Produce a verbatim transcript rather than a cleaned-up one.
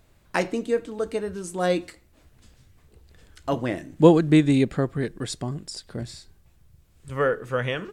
I think you have to look at it as like a win. What would be the appropriate response, Chris? For for him?